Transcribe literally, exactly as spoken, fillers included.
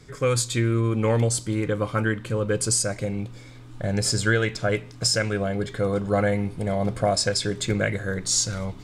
close to normal speed of one hundred kilobits a second, and this is really tight assembly language code running, you know, on the processor at two megahertz. So